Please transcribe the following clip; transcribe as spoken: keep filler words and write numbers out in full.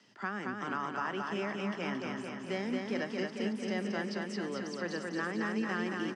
Prime on all body care and candles. Then get a fifteen stem bunch of tulips for just nine ninety-nine each.